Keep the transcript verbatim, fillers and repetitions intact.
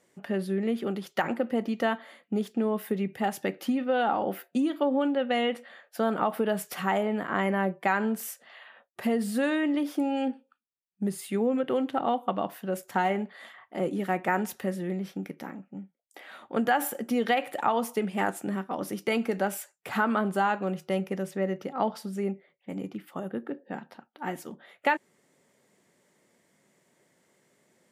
persönlich und ich danke Perdita nicht nur für die Perspektive auf ihre Hundewelt, sondern auch für das Teilen einer ganz persönlichen Mission mitunter auch, aber auch für das Teilen äh, ihrer ganz persönlichen Gedanken. Und das direkt aus dem Herzen heraus. Ich denke, das kann man sagen und ich denke, das werdet ihr auch so sehen, wenn ihr die Folge gehört habt. Also, ganz